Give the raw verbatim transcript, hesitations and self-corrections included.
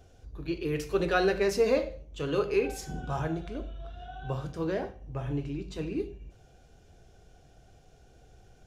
क्योंकि एड्स को निकालना कैसे है, चलो एड्स बाहर निकलो, बहुत हो गया, बाहर निकलिए, चलिए।